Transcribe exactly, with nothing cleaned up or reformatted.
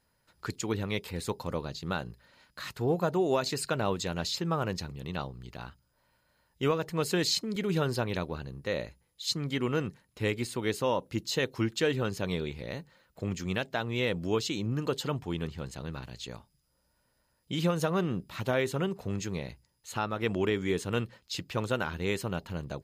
그쪽을 향해 계속 걸어가지만 가도 가도 오아시스가 나오지 않아 실망하는 장면이 나옵니다. 이와 같은 것을 신기루 현상이라고 하는데, 신기루는 대기 속에서 빛의 굴절 현상에 의해 공중이나 땅 위에 무엇이 있는 것처럼 보이는 현상을 말하죠. 이 현상은 바다에서는 공중에, 사막의 모래 위에서는 지평선 아래에서 나타난다고